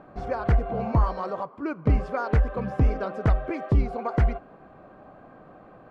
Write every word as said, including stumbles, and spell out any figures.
Je vais arrêter pour maman, le rap le bis, je vais arrêter comme Zidane, c'est ta bêtise, on va éviter.